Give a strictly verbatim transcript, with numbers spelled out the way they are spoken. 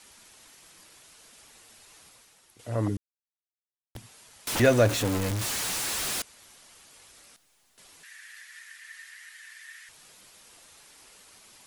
Amin. Yaz akşamı yani.